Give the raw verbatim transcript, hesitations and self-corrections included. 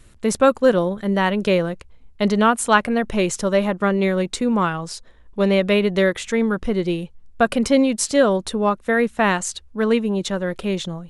They spoke little, and that in Gaelic, and did not slacken their pace till they had run nearly two miles, when they abated their extreme rapidity, but continued still to walk very fast, relieving each other occasionally.